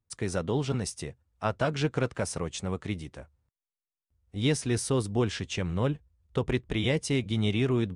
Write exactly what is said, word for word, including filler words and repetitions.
задолженности, а также краткосрочного кредита. Если эс о эс больше чем ноль, то предприятие генерирует